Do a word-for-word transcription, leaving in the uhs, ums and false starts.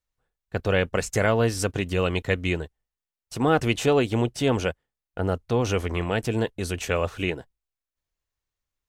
которая простиралась за пределами кабины. Тьма отвечала ему тем же, она тоже внимательно изучала Флина.